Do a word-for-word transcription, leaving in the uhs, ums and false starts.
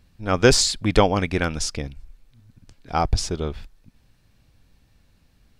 Now this we don't want to get on the skin. Opposite of